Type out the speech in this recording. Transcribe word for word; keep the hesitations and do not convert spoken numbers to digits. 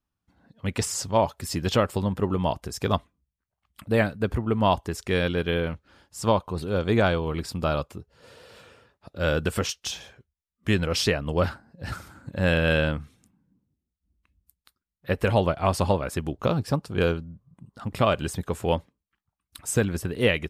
om ikke svake sider, så er det i hvert fall noen problematiske da. Det, det problematiske eller svake hos Øvig er jo liksom der at uh, det først begynner å skje noe uh, etter halvveis, altså halvveis i boka, ikke sant? Vi, han klarer liksom ikke å få selve sitt eget